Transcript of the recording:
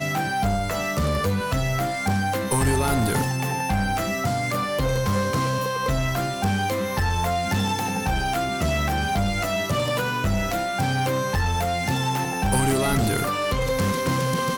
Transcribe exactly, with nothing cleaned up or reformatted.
Orlander. Orlander.